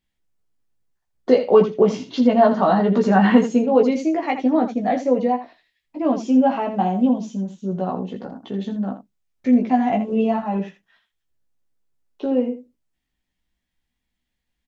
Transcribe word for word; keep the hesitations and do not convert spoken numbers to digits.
对，我我之前跟他们讨论，他就不喜欢他的新歌，我觉得新歌还挺好听的，而且我觉得他这种新歌还蛮用心思的，我觉得就是真的，就是你看他 M V 啊，还有对